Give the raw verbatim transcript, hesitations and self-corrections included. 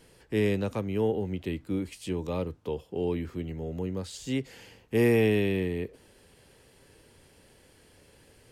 えー、中身を見ていく必要があるというふうにも思いますし、えー